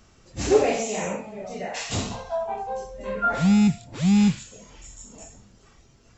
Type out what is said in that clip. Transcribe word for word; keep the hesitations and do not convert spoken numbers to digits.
特别香，记得。